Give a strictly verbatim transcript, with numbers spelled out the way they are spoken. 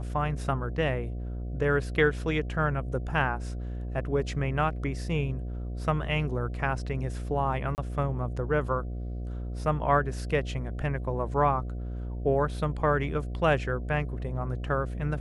a fine summer day, there is scarcely a turn of the pass at which may not be seen some angler casting his fly on the foam of the river, some artist sketching a pinnacle of rock, or some party of pleasure banqueting on the turf in the